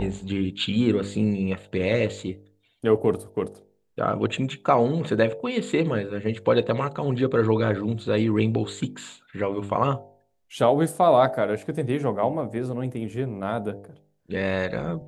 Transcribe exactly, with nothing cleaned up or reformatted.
de tiro, assim, em F P S. Eu curto, curto. Tá, vou te indicar um, você deve conhecer, mas a gente pode até marcar um dia pra jogar juntos aí, Rainbow Six. Já ouviu falar? Já ouvi falar, cara. Acho que eu tentei jogar uma vez, eu não entendi nada, cara. Era